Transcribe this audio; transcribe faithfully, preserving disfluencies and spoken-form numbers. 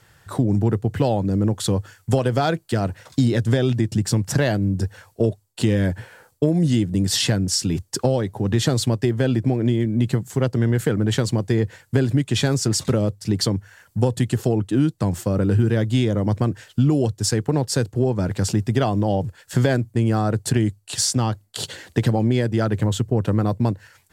både på planen men också vad det verkar i ett väldigt liksom trend och eh, omgivningskänsligt A I K. Det känns som att det är väldigt många, ni, ni kan få rätta mig om jag är fel, men det känns som att det är väldigt mycket känselspröt, liksom, vad tycker folk utanför eller hur reagerar de? Att man låter sig på något sätt påverkas lite grann av förväntningar, tryck, snack, det kan vara media, det kan vara supporter, men att man